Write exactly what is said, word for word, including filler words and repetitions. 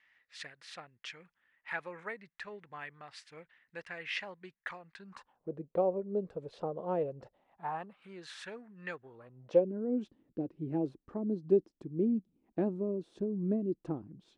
said Sancho, have already told my master that I shall be content with the government of some island, and he is so noble and generous that he has promised it to me ever so many times.